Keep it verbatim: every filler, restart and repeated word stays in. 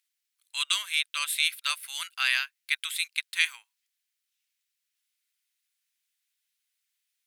ਉਦੋਂ ਹੀ ਤੌਸੀਫ ਦਾ ਫੋਨ ਆਇਆ ਕਿ ਤੁਸੀਂ ਕਿੱਥੇ ਹੋ।